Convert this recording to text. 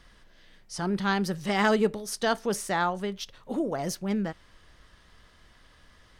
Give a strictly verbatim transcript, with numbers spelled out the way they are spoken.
Sometimes valuable stuff was salvaged. Oh, as when the